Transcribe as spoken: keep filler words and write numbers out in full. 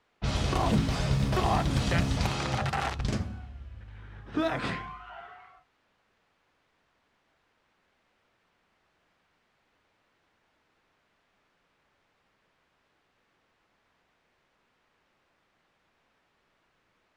Oh my god, that's... Fuck!